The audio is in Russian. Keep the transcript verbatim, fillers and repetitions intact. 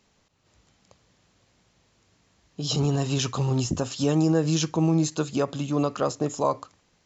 я ненавижу коммунистов я ненавижу коммунистов я плюю на красный флаг